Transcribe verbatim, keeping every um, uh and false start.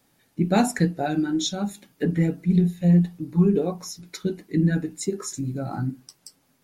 Die Basketballmannschaft der Bielefeld Bulldogs tritt in der Bezirksliga an.